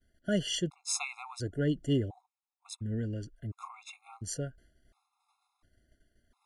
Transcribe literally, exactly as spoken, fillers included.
I shouldn't say there was a great deal, was Marilla's encouraging answer.